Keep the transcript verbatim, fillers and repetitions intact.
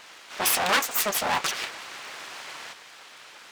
восемнадцать сантиметров.